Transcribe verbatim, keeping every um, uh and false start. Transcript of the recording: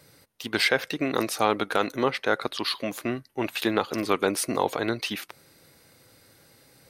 Die Beschäftigtenanzahl begann immer stärker zu schrumpfen und fiel nach Insolvenzen auf einen Tiefpunkt.